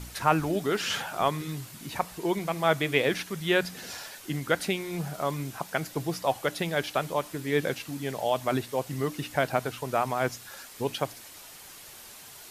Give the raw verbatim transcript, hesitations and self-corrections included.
total logisch. Ähm, ich habe irgendwann mal B W L studiert in Göttingen, ähm, habe ganz bewusst auch Göttingen als Standort gewählt, als Studienort, weil ich dort die Möglichkeit hatte, schon damals Wirtschafts-